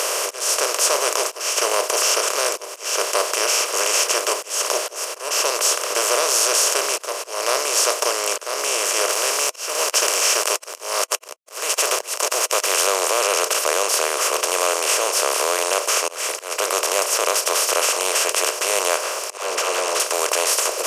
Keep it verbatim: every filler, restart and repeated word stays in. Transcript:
Zstępcowego Kościoła Powszechnego, pisze papież w liście do biskupów, prosząc, by wraz ze swymi kapłanami, zakonnikami i wiernymi przyłączyli się do tego aktu. W liście do biskupów papież zauważa, że trwająca już od niemal miesiąca wojna przynosi każdego dnia coraz to straszniejsze cierpienia męczonemu społeczeństwu